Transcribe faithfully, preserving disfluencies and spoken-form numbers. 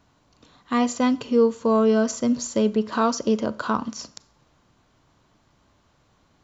I thank you for your sympathy because it counts.